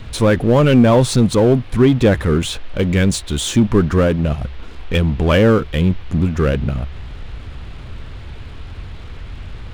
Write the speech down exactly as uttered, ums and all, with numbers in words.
It's like one of Nelson's old three-deckers against a super dreadnought, and Blair ain't the dreadnought.